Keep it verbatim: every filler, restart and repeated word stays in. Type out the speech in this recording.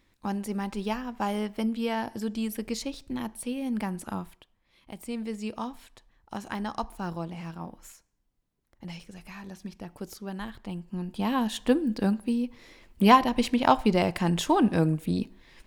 Und sie meinte, ja, weil wenn wir so diese Geschichten erzählen ganz oft, erzählen wir sie oft aus einer Opferrolle heraus. Und da habe ich gesagt, ja, lass mich da kurz drüber nachdenken. Und ja, stimmt, irgendwie, ja, da habe ich mich auch wieder erkannt, schon irgendwie.